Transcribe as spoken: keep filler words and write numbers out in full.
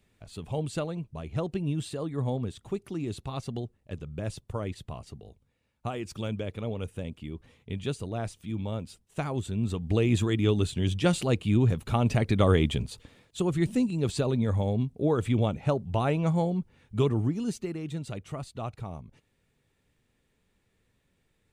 Passive Home Selling, by helping you sell your home as quickly as possible at the best price possible. Hi, it's Glenn Beck, and I want to thank you. In just the last few months, thousands of Blaze Radio listeners just like you have contacted our agents. So if you're thinking of selling your home, or if you want help buying a home, go to real estate agents I trust dot com.